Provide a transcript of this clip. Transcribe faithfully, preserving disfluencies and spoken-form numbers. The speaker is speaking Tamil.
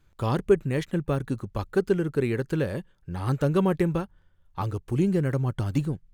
கார்பெட் நேஷனல் பார்க்குக்கு பக்கத்துல இருக்குற இடத்துல நான் தங்க மாட்டேன்பா, அங்க புலிங்க நடமாட்டம் அதிகம்.